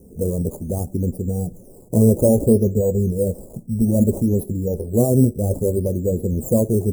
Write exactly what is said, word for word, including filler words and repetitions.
their embassy documents and that. And it's also the building if the embassy was to be overrun, after everybody goes into shelters,